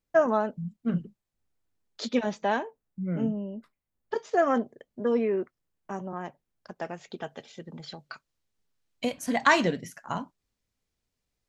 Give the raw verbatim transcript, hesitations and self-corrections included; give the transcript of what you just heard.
さんはうん。聞きました？ううん。ん。トチさんはどういう、あの、あ方が好きだったりするんでしょうか？え、それアイドルですか？